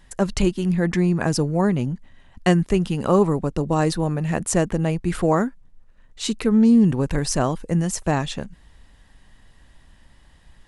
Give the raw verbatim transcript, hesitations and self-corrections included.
of taking her dream as a warning and thinking over what the wise woman had said the night before, she communed with herself in this fashion.